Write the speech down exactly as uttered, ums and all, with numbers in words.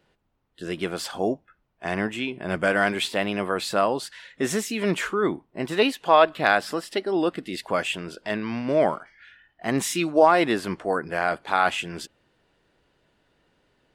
Do they give us hope, energy, and a better understanding of ourselves? Is this even true? In today's podcast, let's take a look at these questions and more, and see why it is important to have passions.